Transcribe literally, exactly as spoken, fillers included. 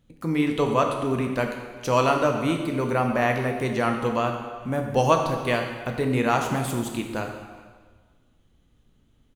ਇੱਕ ਮੀਲ ਤੋਂ ਵੱਧ ਦੂਰੀ ਤੱਕ ਚੌਲਾਂ ਦਾ ਵੀਹ ਕਿਲੋਗ੍ਰਾਮ ਬੈਗ ਲੈ ਕੇ ਜਾਣ ਤੋਂ ਬਾਅਦ ਮੈਂ ਬਹੁਤ ਥੱਕਿਆ ਅਤੇ ਨਿਰਾਸ਼ ਮਹਿਸੂਸ ਕੀਤਾ।